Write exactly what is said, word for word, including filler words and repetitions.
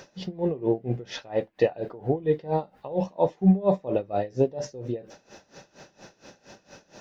Monologen beschreibt der Alkoholiker auch auf humorvolle Weise das Sowjet.